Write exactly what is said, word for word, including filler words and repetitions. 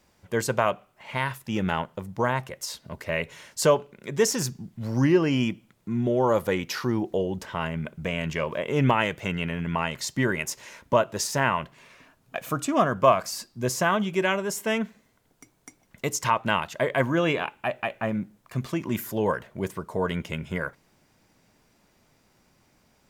there's about half the amount of brackets, okay? So this is really more of a true old-time banjo, in my opinion and in my experience. But the sound, for two hundred bucks, the sound you get out of this thing, it's top-notch. I, I really, I, I, I'm completely floored with Recording King here.